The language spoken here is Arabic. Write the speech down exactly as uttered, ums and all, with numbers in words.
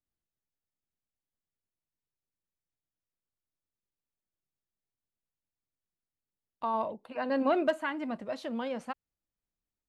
اه اوكي، انا المهم بس عندي ما تبقاش الميه ساقعه.